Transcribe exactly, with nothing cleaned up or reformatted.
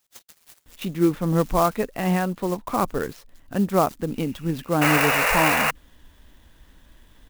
She drew from her pocket a handful of coppers and dropped them into his grimy little palm.